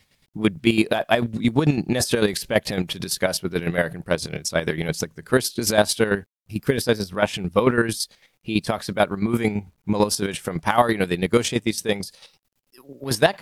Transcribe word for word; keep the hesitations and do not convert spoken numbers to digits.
would be, I, I you wouldn't necessarily expect him to discuss with an American president either. You know, it's like the Kursk disaster. He criticizes Russian voters. He talks about removing Milosevic from power. You know, they negotiate these things. Was that